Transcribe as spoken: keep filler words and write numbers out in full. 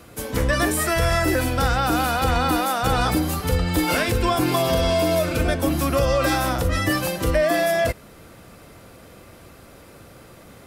Debe ser más. Ay, tu amor me conturó la